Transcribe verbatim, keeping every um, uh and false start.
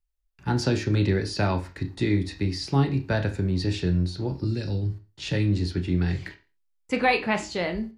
and social media itself could do to be slightly better for musicians, what little changes would you make? It's a great question.